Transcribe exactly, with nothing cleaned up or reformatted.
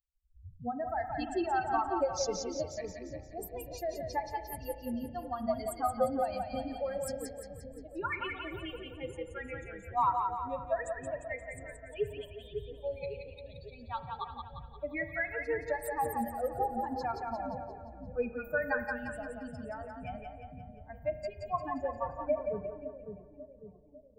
One of our P T R lock kits should do the trick. Just make sure to check to see if you need the one that is held in by a pin or a screw. If you aren't able to see it because your furniture is locked, you first need to practice placing the key before you're able to change out the lock. If your furniture just has an oval punch-out hole, or you prefer not to use our P T R kit, our fifteen four hundred lock kit will do.